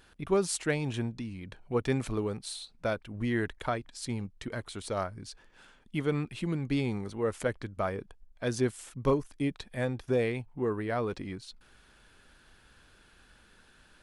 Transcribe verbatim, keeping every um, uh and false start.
It was strange indeed what influence that weird kite seemed to exercise. Even human beings were affected by it, as if both it and they were realities.